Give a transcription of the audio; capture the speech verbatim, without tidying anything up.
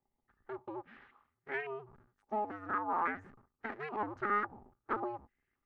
Many stages in our lives that we enter and we